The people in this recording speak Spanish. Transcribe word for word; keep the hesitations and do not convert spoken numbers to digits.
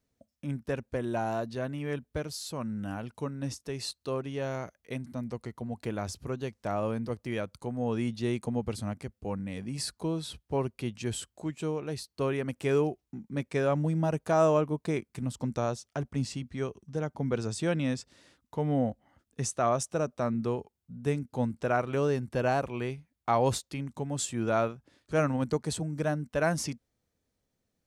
interpelada ya a nivel personal con esta historia, en tanto que como que la has proyectado en tu actividad como D J, como persona que pone discos? Porque yo escucho la historia, me quedo, me queda muy marcado algo que, que nos contabas al principio de la conversación, y es como estabas tratando de encontrarle o de entrarle a Austin como ciudad. Claro, en un momento que es un gran tránsito